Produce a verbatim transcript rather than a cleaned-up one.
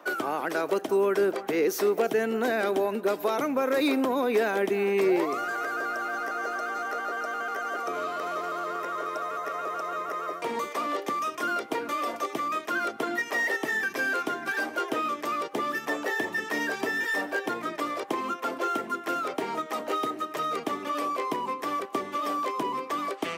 ஆணவத்தோடு பேசுவதென்ன உங்க பரம்பரை நோயாடி.